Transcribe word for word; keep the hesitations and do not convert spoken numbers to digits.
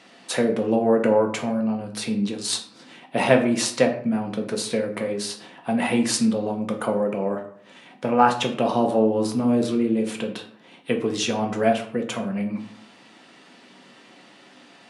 Let's hear the lower door turn on its hinges. A heavy step mounted the staircase and hastened along the corridor. The latch of the hovel was noisily lifted. It was Jondrette returning.